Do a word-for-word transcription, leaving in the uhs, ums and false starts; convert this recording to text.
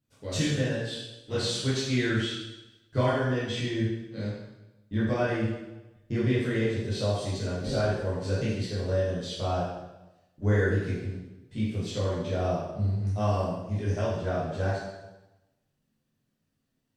Question. Two minutes. Let's switch gears. Gardner Minshew, yeah. your buddy, he'll be a free agent this offseason. I'm excited yeah. for him because I think he's going to land in a spot where he can compete for the starting job. Mm-hmm. Um, he did a hell of a job in Jacksonville.